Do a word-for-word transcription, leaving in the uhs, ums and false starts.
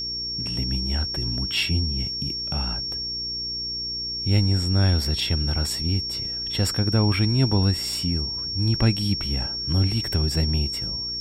Для меня ты мучение и ад. Я не знаю, зачем на рассвете, в час, когда уже не было сил, не погиб я, но лик твой заметил,